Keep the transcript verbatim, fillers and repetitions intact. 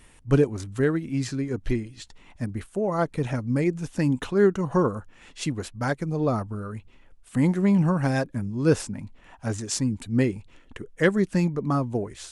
But it was very easily appeased, and before I could have made the thing clear to her, she was back in the library, fingering her hat and listening, as it seemed to me, to everything but my voice.